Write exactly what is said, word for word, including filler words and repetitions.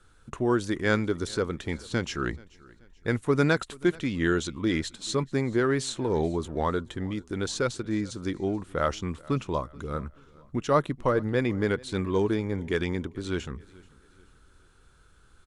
towards the end of the seventeenth century, and for the next fifty years at least, something very slow was wanted to meet the necessities of the old-fashioned flintlock gun, which occupied many minutes in loading and getting into position.